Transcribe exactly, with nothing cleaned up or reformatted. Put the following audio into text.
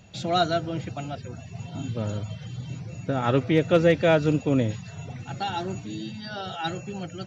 सोळा हजार दोनशे पन्नास एवढा. बरं, तर आरोपी एकच आहे का अजून कोण आहे? आता आरोपी आरोपी म्हटलं